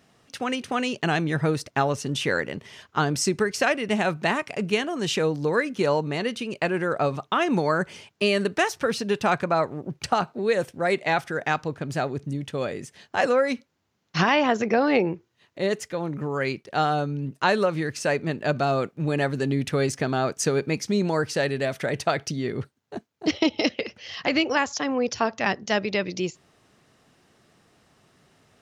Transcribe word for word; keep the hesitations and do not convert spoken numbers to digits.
twenty twenty, and I'm your host, Allison Sheridan. I'm super excited to have back again on the show Lori Gill, managing editor of iMore, and the best person to talk about talk with right after Apple comes out with new toys. Hi, Lori. Hi, how's it going? It's going great. Um, I love your excitement about whenever the new toys come out, so it makes me more excited after I talk to you. I think last time we talked at W W D C